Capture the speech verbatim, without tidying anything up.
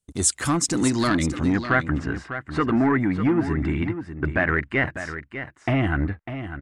is constantly learning from your preferences. So the more you use Indeed, the better it gets. And